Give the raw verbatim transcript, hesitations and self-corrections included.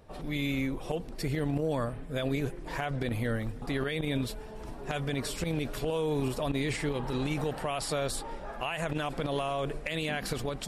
We hope to hear more than we have been hearing. The Iranians have been extremely closed on the issue of the legal process. I have not been allowed any access whatsoever